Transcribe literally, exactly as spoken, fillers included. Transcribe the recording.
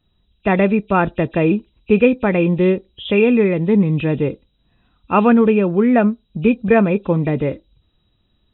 தடவி பார்த்த கை திகைப்படைந்து செயலிழந்து நின்றது. அவனுடைய உள்ளம் திக்பிரமை கொண்டது.